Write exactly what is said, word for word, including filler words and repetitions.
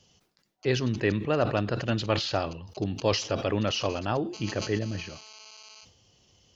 És un temple de planta transversal, composta per una sola nau i capella major.